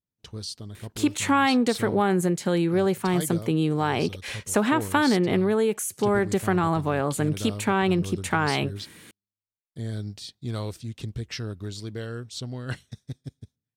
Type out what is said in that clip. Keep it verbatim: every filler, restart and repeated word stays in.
twist on a couple Keep of trying different so, ones until you really find something you like. So have forest, fun and, and really explore different olive oils and keep trying and keep trying. Hemispheres. And, you know, if you can picture a grizzly bear somewhere,